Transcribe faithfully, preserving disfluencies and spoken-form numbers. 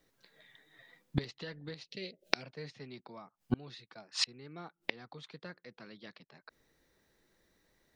Besteak beste, arte eszenikoa, musika, zinema, erakusketak eta lehiaketak.